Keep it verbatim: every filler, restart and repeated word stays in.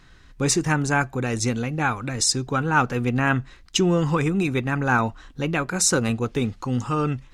Với sự tham gia của đại diện lãnh đạo Đại sứ quán Lào tại Việt Nam, Trung ương Hội hữu nghị Việt Nam Lào, lãnh đạo các sở ngành của tỉnh cùng hơn